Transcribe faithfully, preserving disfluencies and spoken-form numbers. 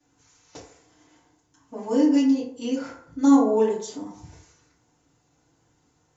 выгони их на улицу